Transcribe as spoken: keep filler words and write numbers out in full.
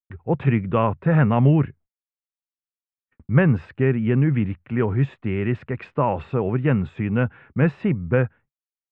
og trygda til henne mor. Mennesker i en uvirkelig og hysterisk ekstase over gjensynet med Sibbe